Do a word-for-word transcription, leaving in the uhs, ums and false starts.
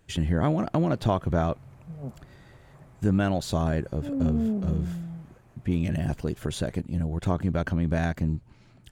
here. I want I want to talk about the mental side of, of of being an athlete for a second. You know, we're talking about coming back and